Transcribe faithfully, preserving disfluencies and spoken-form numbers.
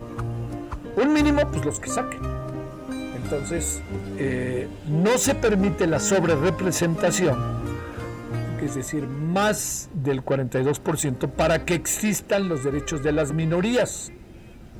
Un mínimo, pues los que saquen. Entonces, eh, no se permite la sobrerepresentación, es decir, más del cuarenta y dos por ciento, para que existan los derechos de las minorías.